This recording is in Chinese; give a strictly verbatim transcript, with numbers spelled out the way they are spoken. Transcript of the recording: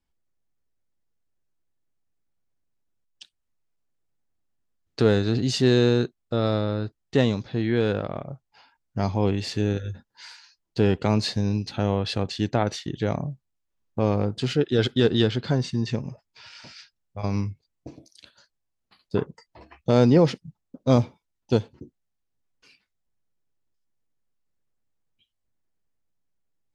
对，就是一些呃电影配乐啊，然后一些对钢琴还有小提、大提这样，呃，就是也是也也是看心情的。嗯，对，呃，你有什嗯，对，